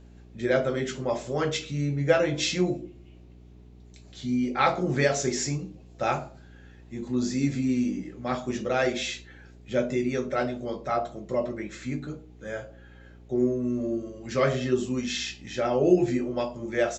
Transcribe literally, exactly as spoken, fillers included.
diretamente com uma fonte que me garantiu que há conversas sim, tá? Inclusive, Marcos Braz já teria entrado em contato com o próprio Benfica, né? Com o Jorge Jesus já houve uma conversa